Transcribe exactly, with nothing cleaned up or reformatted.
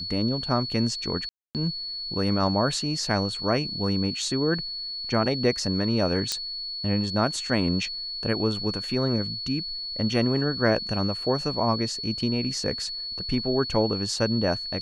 Daniel Tompkins, George Clinton, William L. Marcy, Silas Wright, William H. Seward, John A. Dix, and many others, and it is not strange that it was with a feeling of deep and genuine regret that on the fourth of August, eighteen eighty-six, the people were told of his sudden death at